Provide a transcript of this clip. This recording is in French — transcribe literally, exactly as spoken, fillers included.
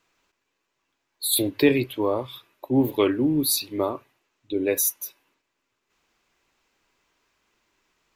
Son territoire couvre l'Uusimaa de l'Est.